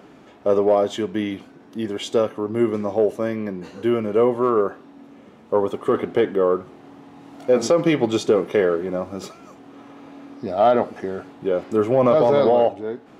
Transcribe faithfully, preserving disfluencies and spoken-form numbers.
Otherwise you'll be either stuck removing the whole thing and doing it over, or, or with a crooked pick guard. And some people just don't care, you know. It's, yeah, I don't care. Yeah, there's one up How's on the wall. Look,